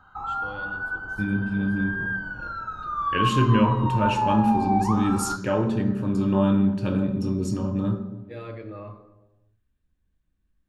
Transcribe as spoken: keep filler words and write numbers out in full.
Steuern und so. Das finde ich auch sehr Mhm. cool. Ja. Ja, das stelle ich mir auch brutal spannend vor, so ein bisschen wie das Scouting von so neuen Talenten, so ein bisschen auch, ne? Ja, genau.